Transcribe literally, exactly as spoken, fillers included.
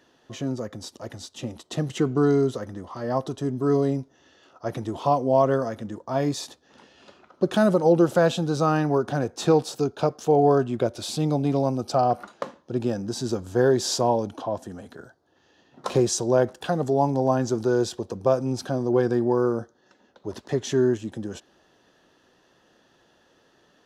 functions. I can, I can change temperature brews. I can do high altitude brewing. I can do hot water. I can do iced. But kind of an older fashioned design where it kind of tilts the cup forward. You've got the single needle on the top. But again, this is a very solid coffee maker. Case Select, kind of along the lines of this, with the buttons kind of the way they were, with pictures. You can do a